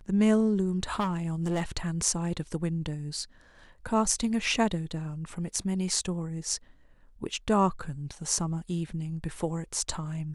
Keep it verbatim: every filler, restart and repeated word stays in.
The mill loomed high on the left-hand side of the windows, casting a shadow down from its many stories, which darkened the summer evening before its time.